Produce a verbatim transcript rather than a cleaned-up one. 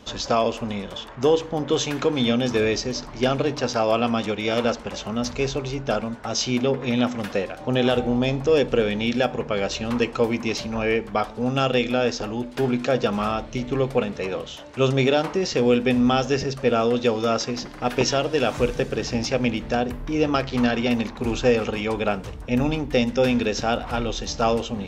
Estados Unidos. dos punto cinco millones de veces ya han rechazado a la mayoría de las personas que solicitaron asilo en la frontera, con el argumento de prevenir la propagación de COVID diecinueve bajo una regla de salud pública llamada Título cuarenta y dos. Los migrantes se vuelven más desesperados y audaces a pesar de la fuerte presencia militar y de maquinaria en el cruce del Río Grande, en un intento de ingresar a los Estados Unidos.